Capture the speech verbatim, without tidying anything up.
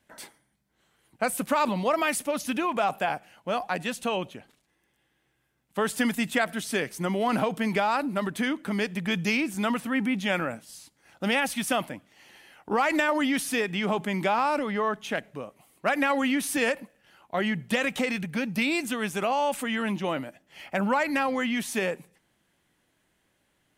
That's the problem. What am I supposed to do about that? Well, I just told you. First Timothy chapter six. Number one, hope in God. Number two, commit to good deeds. Number three, be generous. Let me ask you something. Right now where you sit, do you hope in God or your checkbook? Right now where you sit, are you dedicated to good deeds or is it all for your enjoyment? And right now where you sit,